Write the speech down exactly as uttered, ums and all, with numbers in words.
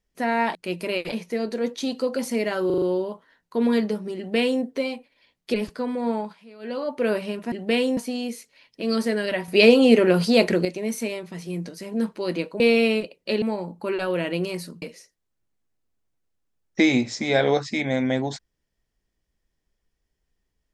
Está, que cree este otro chico que se graduó como en el dos mil veinte, que es como geólogo, pero es énfasis en oceanografía y en hidrología, creo que tiene ese énfasis, entonces nos podría como que él como colaborar en eso. Es. Sí, sí, algo así, me, me gusta.